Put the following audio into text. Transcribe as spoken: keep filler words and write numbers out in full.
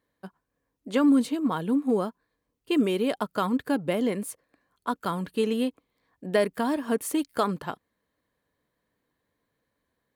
جب مجھے معلوم ہوا کہ میرے اکاؤنٹ کا بیلنس اکاؤنٹ کے لیے درکار حد سے کم تھا۔